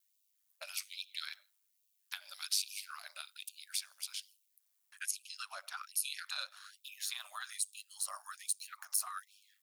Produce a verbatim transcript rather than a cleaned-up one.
And just we do it. And the med C right now they can eat your sample precision. It's completely wiped out. So you have to understand where these beetles are, where these pockets are.